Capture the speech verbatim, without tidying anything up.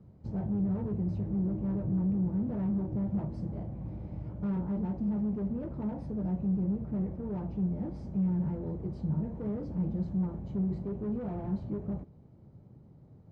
let me know. We can certainly look at it one-to-one, but I hope that helps a bit. Uh, I'd like to have you give me a call so that I can give you credit for watching this, and I will. It's not a quiz. I just want to speak with you. I'll ask you a couple